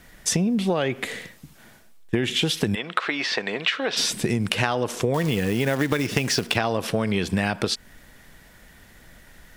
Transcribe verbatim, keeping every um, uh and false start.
seems like there's just an increase in interest in California. You know, everybody thinks of California as Napa.